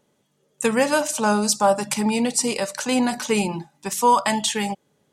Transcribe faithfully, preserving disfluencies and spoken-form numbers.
The river flows by the community of Kleene Kleene before entering